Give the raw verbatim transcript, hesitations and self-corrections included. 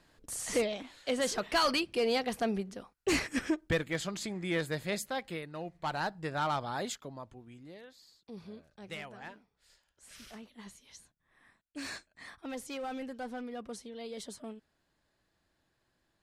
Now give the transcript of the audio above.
Sí, és això, cal dir que n'hi ha que estan pitjor. Perquè són cinc dies de festa que no heu parat de dalt a baix, com a pubilles. Uh-huh, eh, deu, eh? Sí, ai, gràcies. Home, sí, ho hem intentat fer el millor possible i això són